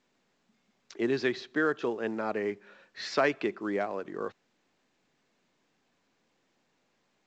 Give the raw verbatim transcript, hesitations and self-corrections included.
It is a spiritual and not a psychic reality or a